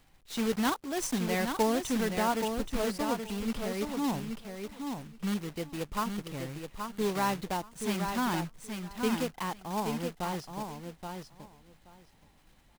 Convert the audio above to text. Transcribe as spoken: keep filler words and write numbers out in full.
She would not listen, therefore, to her daughter's proposal of being carried home. Neither did the apothecary, who arrived about the same time, think it at all advisable.